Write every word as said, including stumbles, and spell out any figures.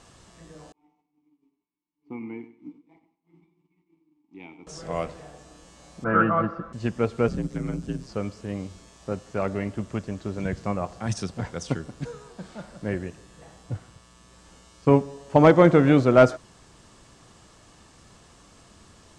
So maybe, yeah, that's odd. Maybe G plus plus implemented something that they are going to put into the next standard. I suspect that's true. Maybe. So, from my point of view, the last